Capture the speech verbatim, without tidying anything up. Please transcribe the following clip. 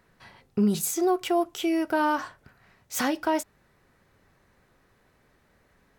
水の供給が再開